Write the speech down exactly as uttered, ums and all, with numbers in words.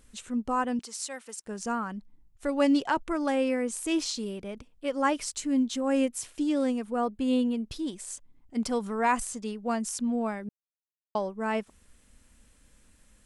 from bottom to surface goes on, for when the upper layer is satiated, it likes to enjoy its feeling of well-being and peace until voracity once more all rival.